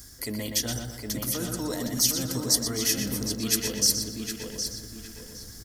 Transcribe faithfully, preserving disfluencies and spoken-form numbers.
In nature, took vocal and instrumental inspiration from the Beach Boys.